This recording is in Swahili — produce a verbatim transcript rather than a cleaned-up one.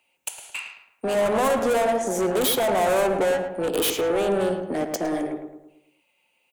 Mia moja zidisha na robo ni ishirini na tano.